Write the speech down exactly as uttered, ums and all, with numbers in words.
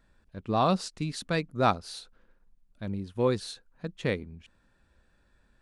At last he spake thus, and his voice had changed.